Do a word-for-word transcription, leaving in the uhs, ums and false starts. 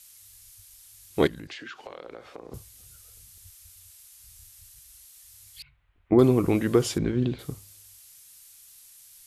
Ouais, il le tue, je crois, à la fin. Ouais, non, le long du bas, c'est une ville, ça.